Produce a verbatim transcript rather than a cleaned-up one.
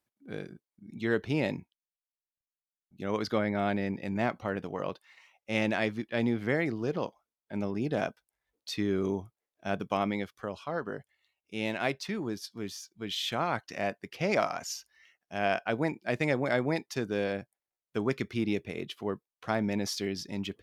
uh, European, you know, what was going on in in that part of the world. And I I knew very little in the lead up to uh, the bombing of Pearl Harbor, and I too was was was shocked at the chaos. Uh, I went. I think I went. I went to the the Wikipedia page for prime ministers in Japan.